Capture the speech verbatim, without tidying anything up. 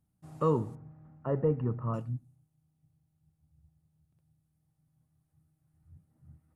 Oh, I beg your pardon.